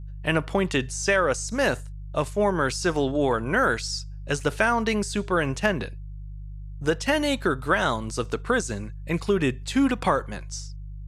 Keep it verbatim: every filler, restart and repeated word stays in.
and appointed Sarah Smith, a former Civil War nurse, as the founding superintendent. The ten-acre grounds of the prison included two departments: